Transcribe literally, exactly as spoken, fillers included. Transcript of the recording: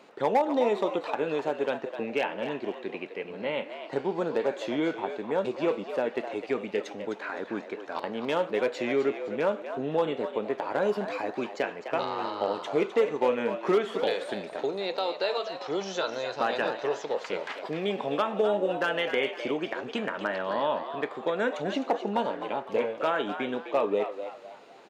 병원 내에서도 다른 의사들한테 공개 안 하는 기록들이기 때문에 대부분은 내가 진료를 받으면 대기업 입사할 때 대기업이 내 정보를 다 알고 있겠다, 아니면 내가 진료를 보면 공무원이 될 건데 나라에선 다 알고 있지 않을까? 아. 어, 절대 그거는 그럴 수가 네. 없습니다. 본인이 따로 떼가 좀 보여주지 않는 이상에는 그럴 수가 없어요. 국민건강보험공단에 내 기록이 남긴 남아요. 근데 그거는 정신과뿐만 아니라 내과, 이비인후과, 외과